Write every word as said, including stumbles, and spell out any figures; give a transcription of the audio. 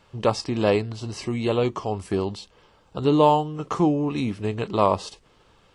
from dusty lanes and through yellow cornfields, and the long, cool evening at last